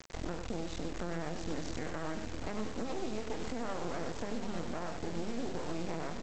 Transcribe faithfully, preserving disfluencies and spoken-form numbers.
location for us, Mister Earth. And maybe you can tell us something about the view that we have